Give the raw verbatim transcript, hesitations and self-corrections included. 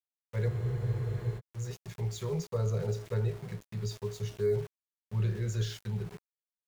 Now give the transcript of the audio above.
Bei der sich die Funktionsweise eines Planetengetriebes vorzustellen, wurde Ilse schwindelig.